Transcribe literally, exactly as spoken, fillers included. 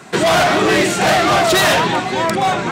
What police say,